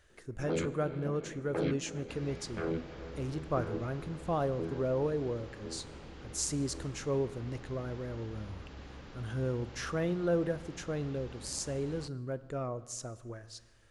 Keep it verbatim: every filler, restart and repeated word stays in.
The Petrograd Military Revolutionary Committee, aided by the rank and file of the railway workers, had seized control of the Nikolai Railroad and hurled trainload after trainload of sailors and Red Guards southwest